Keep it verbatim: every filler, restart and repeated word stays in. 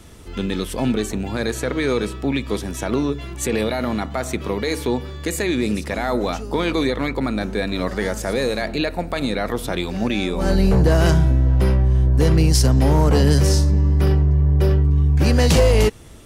donde los hombres y mujeres servidores públicos en salud celebraron la paz y progreso que se vive en Nicaragua, con el gobierno del comandante Daniel Ortega Saavedra y la compañera Rosario Murillo. Linda de mis amores y me